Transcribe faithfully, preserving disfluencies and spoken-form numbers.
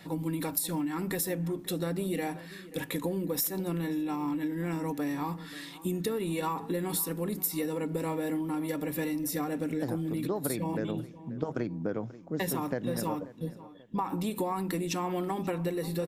comunicazione, anche se è brutto da dire, perché comunque essendo nella- nell'Unione Europea, in teoria le nostre polizie dovrebbero avere una via preferenziale per le Esatto, dovrebbero, comunicazioni. dovrebbero, questo è il Esatto, termine corretto. esatto. Ma dico anche, diciamo, non per delle situazioni